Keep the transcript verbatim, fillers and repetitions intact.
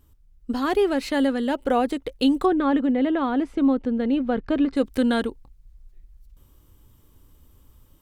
భారీ వర్షాల వల్ల ప్రాజెక్ట్ ఇంకో నాలుగు నెలలు ఆలస్యమవుతుందని వర్కర్లు చెప్తున్నారు.